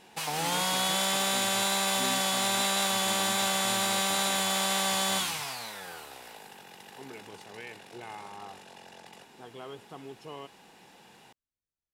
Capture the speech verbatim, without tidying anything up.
Hombre, pues a ver, la, la clave está mucho